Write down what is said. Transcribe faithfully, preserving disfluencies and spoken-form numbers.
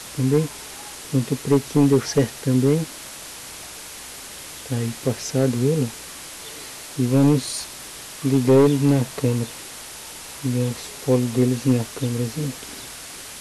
Também pronto, o pretinho deu certo também. Tá aí passado ele. E vamos ligar ele na câmera. Ligar os polos deles na câmerazinha aqui.